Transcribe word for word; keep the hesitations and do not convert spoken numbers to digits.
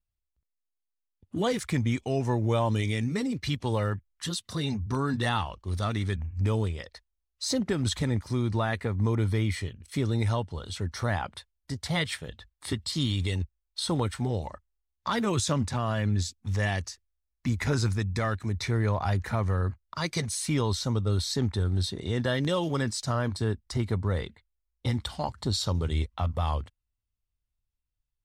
Life can be overwhelming, and many people are just plain burned out without even knowing it. Symptoms can include lack of motivation, feeling helpless or trapped, detachment, fatigue, and so much more. I know sometimes that because of the dark material I cover, I can feel some of those symptoms, and I know when it's time to take a break and talk to somebody about